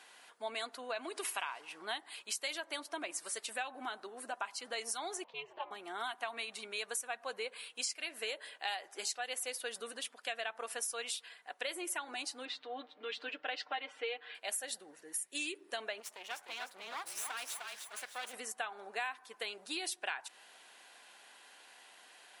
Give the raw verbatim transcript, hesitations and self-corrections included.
O momento é muito frágil, né? Esteja atento também. Se você tiver alguma dúvida, a partir das onze e quinze da manhã até o meio-dia e meia, você vai poder escrever, uh, esclarecer suas dúvidas, porque haverá professores uh, presencialmente no estúdio, no estúdio para esclarecer essas dúvidas. E também esteja atento, no nosso site você pode visitar um lugar que tem guias práticos.